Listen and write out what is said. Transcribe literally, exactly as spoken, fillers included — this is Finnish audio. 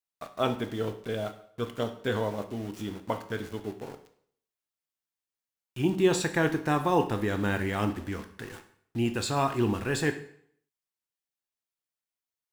antibiootteja, jotka tehoavat uusiin bakteerisukupolviin. Intiassa käytetään valtavia määriä antibiootteja. Niitä saa ilman reseptiä.